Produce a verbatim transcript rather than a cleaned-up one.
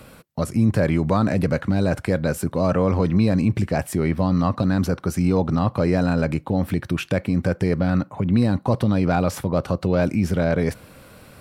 Az interjúban egyebek mellett kérdezzük arról, hogy milyen implikációi vannak a nemzetközi jognak a jelenlegi konfliktus tekintetében, hogy milyen katonai válasz fogadható el Izrael részéről,